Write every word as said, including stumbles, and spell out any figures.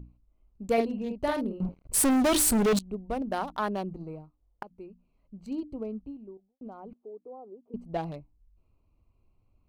ਡੈਲੀਗੇਟਾਂ ਨੇ ਸੁੰਦਰ ਸੂਰਜ ਡੁੱਬਣ ਦਾ ਆਨੰਦ ਲਿਆ ਅਤੇ ਜੀ ਟਵੈਂਟੀ ਲੋਗੋ ਨਾਲ ਫੋਟੋਆਂ ਵੀ ਖਿੱਚਦਾ ਹੈ।